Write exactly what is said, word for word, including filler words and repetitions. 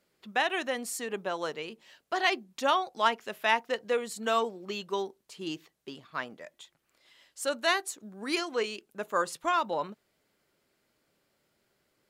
better than suitability, but I don't like the fact that there's no legal teeth behind it. So that's really the first problem.